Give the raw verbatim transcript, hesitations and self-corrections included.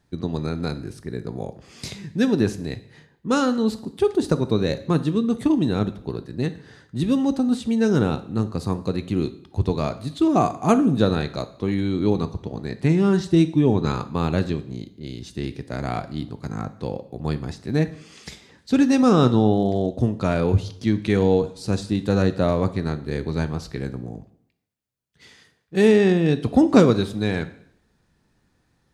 いうのもなんなんですけれども、でもですね、まああのちょっとしたことで、まあ、自分の興味のあるところでね、自分も楽しみながらなんか参加できることが実はあるんじゃないかというようなことをね、提案していくような、まあ、ラジオにしていけたらいいのかなと思いましてね。それでまああの今回お引き受けをさせていただいたわけなんでございますけれども、えーと今回はですね、